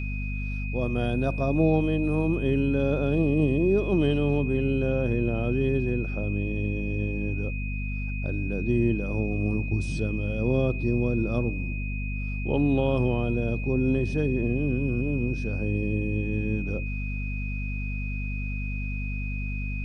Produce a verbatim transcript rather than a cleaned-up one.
وما نقموا منهم إلا أن يؤمنوا بالله العزيز الحميد الذي له ملك السماوات والأرض والله على كل شيء شهيد.